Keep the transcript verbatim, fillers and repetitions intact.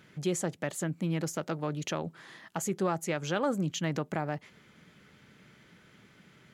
desaťpercentný nedostatok vodičov. A situácia v železničnej doprave